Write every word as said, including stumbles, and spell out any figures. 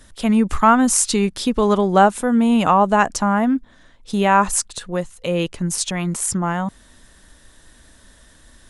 "Can you promise to keep a little love for me all that time?" he asked with a constrained smile.